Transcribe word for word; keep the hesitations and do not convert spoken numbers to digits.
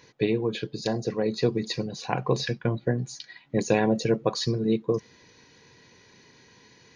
P, which represents the ratio between a circle's circumference and its diameter approximately equal.